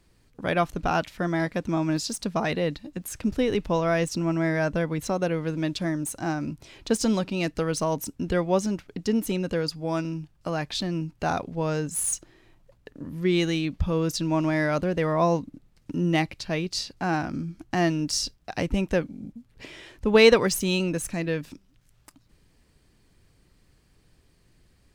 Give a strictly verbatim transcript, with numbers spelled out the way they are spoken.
right off the bat for America at the moment is just divided. It's completely polarized in one way or other. We saw that over the midterms. Um, just in looking at the results, there wasn't, it didn't seem that there was one election that was really posed in one way or other. They were all neck tight. Um, and I think that the way that we're seeing this kind of